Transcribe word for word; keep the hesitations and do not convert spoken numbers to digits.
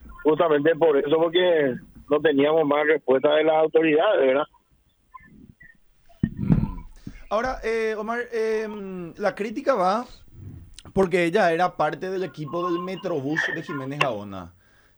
justamente por eso, porque no teníamos más respuesta de las autoridades, ¿verdad? Ahora, eh, Omar, eh, la crítica va porque ella era parte del equipo del Metrobús de Jiménez Gaona.